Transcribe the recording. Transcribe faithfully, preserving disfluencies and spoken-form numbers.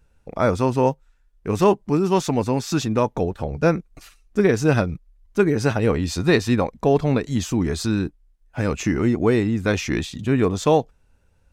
啊，有时候说，有时候不是说什么时候事情都要沟通，但这个也是很，这个也是很有意思，这也是一种沟通的艺术，也是很有趣。我也一直在学习，就是有的时候